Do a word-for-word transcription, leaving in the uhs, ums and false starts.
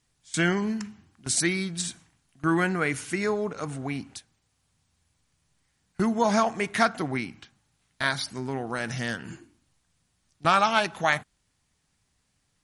Soon the seeds grew into a field of wheat. "Who will help me cut the wheat?" asked the little red hen. "Not I," quacked